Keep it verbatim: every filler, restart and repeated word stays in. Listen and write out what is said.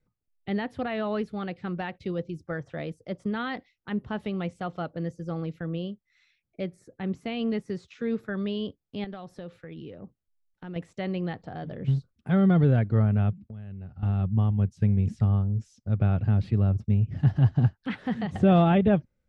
And that's what I always want to come back to with these birthrights. It's not, I'm puffing myself up and this is only for me. It's, I'm saying this is true for me and also for you. I'm extending that to others. I remember that growing up when uh, mom would sing me songs about how she loved me. So I def